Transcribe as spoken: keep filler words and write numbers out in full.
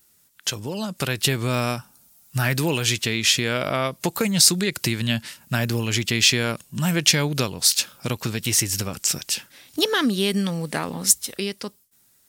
Čo bola pre teba najdôležitejšia a pokojne subjektívne najdôležitejšia, najväčšia udalosť roku dvetisícdvadsať? Nemám jednu udalosť. Je to